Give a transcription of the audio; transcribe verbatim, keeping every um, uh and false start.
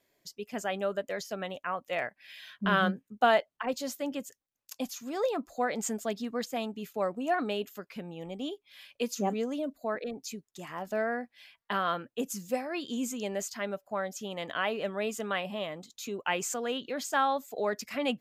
because I know that there's so many out there. Mm-hmm. Um, but I just think it's It's really important, since like you were saying before, we are made for community. It's yep. really important to gather. Um, it's very easy in this time of quarantine, and I am raising my hand, to isolate yourself or to kind of